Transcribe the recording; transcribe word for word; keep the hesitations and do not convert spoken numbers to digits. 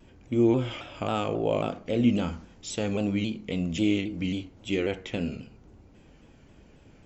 Yu Hawa Elena, Simon Wee, and J B Gerardton.